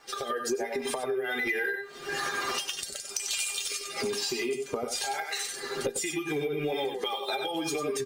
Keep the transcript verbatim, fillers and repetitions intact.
cards that I can find around here. Let's see, let's hack. Let's see if we can win one more belt. I've always wanted to